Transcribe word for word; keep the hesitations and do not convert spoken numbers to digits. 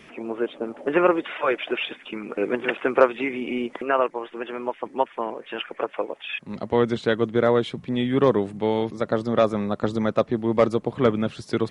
muzycznym. Będziemy robić swoje przede wszystkim. Będziemy w tym prawdziwi i, i nadal po prostu będziemy mocno, mocno ciężko pracować. A powiedz jeszcze, jak odbierałeś opinię jurorów, bo za każdym razem, na każdym etapie były bardzo pochlebne, wszyscy